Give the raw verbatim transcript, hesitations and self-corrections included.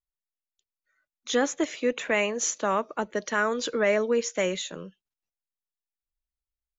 Just a few trains stop at the town's railway station.